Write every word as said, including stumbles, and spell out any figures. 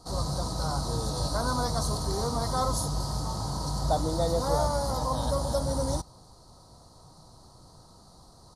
Karena mereka supir, mereka harus Stamina-nya kuat. Nah, kalau minum-minum